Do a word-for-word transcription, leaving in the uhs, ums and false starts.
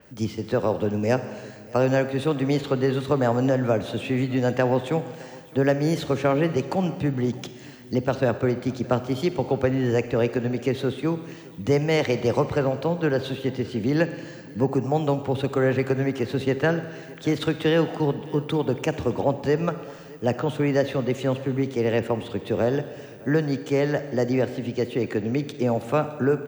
dix-sept heures heure de Nouméa, par une allocution du ministre des Outre-mer, Manuel Valls, suivie d'une intervention de la ministre chargée des comptes publics. Les partenaires politiques y participent en compagnie des acteurs économiques et sociaux, des maires et des représentants de la société civile. Beaucoup de monde donc pour ce collège économique et sociétal qui est structuré au cours, autour de quatre grands thèmes: la consolidation des finances publiques et les réformes structurelles, le nickel, la diversification économique et enfin le